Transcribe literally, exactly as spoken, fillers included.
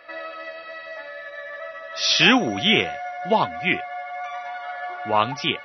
十五夜望月，王建。